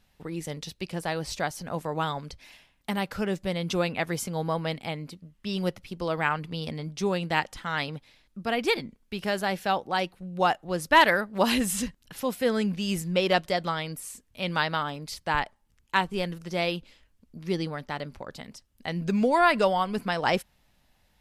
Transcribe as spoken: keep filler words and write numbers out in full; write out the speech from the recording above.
reason, just because I was stressed and overwhelmed. And I could have been enjoying every single moment and being with the people around me and enjoying that time. But I didn't, because I felt like what was better was fulfilling these made up deadlines in my mind that at the end of the day really weren't that important. And the more I go on with my life,